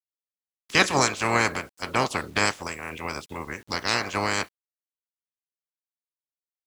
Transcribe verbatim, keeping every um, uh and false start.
kids will enjoy it, but adults are definitely gonna enjoy this movie. Like, I enjoy it.